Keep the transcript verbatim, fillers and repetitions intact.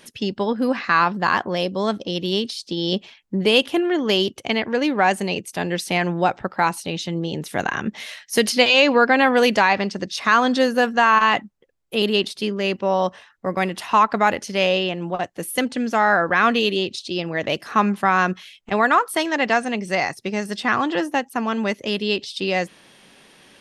people who have that label of A D H D, they can relate, and it really resonates to understand what procrastination means for them. So today we're going to really dive into the challenges of that A D H D label. We're going to talk about it today and what the symptoms are around A D H D and where they come from. And we're not saying that it doesn't exist, because the challenges that someone with A D H D has